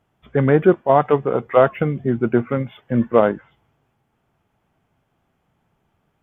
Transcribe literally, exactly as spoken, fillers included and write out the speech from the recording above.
A major part of the attraction is the difference in price.